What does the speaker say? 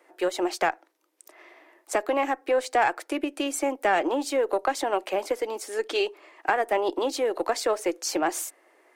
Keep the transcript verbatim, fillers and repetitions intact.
表しました。昨年発表したアクティビティセンターにじゅうごカ所の建設に続き、新たににじゅうごカ所を設置します。